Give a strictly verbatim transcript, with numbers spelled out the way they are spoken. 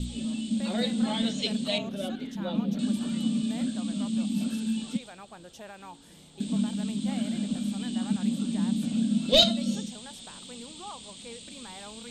Diciamo, c'è questo tunnel dove proprio si fuggiva, no? Quando c'erano i bombardamenti aerei le persone andavano a rifugiarsi e adesso c'è una SPA, quindi un luogo che prima era un